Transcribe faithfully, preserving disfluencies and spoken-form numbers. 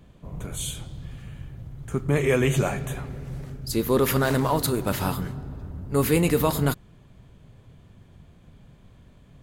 Das tut mir ehrlich leid. Sie wurde von einem Auto überfahren. Nur wenige Wochen nach...